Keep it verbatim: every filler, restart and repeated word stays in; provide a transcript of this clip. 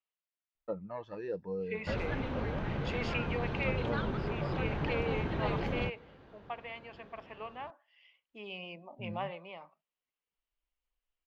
No lo sabía, pues... Sí, sí, sí, sí, yo es que, sí, sí, es que trabajé un par de años en Barcelona y, y madre mía.